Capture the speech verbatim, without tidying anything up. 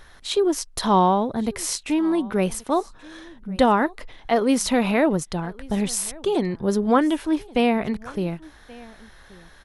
She was tall and extremely graceful, dark, at least her hair was dark, but her skin was wonderfully fair and clear.